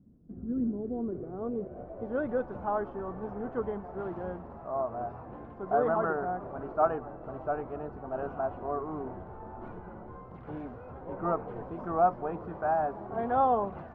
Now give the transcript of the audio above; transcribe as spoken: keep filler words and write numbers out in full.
He's really mobile on the ground. He's, he's really good at the power shield. His neutral game is really good. Oh man. So it's really I remember hard to when he started when he started getting into competitive Smash four, ooh. He he grew up he grew up way too fast. I know.